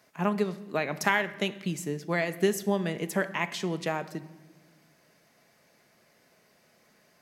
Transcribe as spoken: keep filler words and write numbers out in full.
I don't give a, like, I'm tired of think pieces. Whereas this woman, it's her actual job to